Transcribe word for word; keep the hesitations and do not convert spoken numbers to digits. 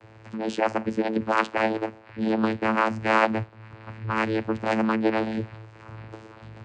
Deixa essa piscina de plástico ainda. Minha mãe tá rasgada. Maria, por trás da mangueira ali.